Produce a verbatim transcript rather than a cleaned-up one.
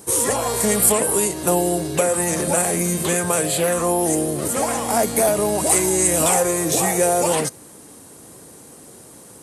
Can't fuck with nobody, not even my shadow. I got on eight hundred, she got on